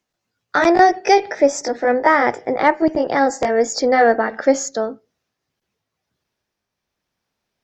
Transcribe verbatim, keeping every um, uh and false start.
I know good Crystal from bad, and everything else there is to know about Crystal.